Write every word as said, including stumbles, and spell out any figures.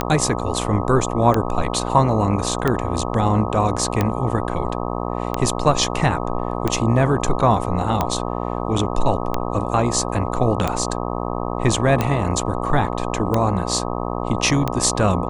Icicles from burst water pipes hung along the skirt of his brown dogskin overcoat. His plush cap, which he never took off in the house, was a pulp of ice and coal dust. His red hands were cracked to rawness. He chewed the stub